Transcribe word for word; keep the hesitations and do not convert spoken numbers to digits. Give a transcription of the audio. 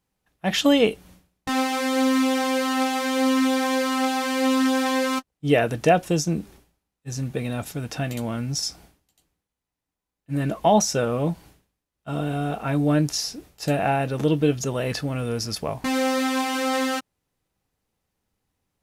Actually, yeah, the depth isn't isn't big enough for the tiny ones. And then also, uh, I want to add a little bit of delay to one of those as well.